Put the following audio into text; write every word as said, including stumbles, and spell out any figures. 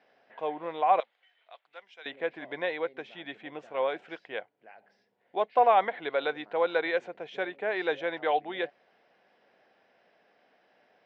المقاولون العرب أقدم شركات البناء والتشييد في مصر وإفريقيا. واطلع محلب الذي تولى رئاسة الشركة إلى جانب عضوية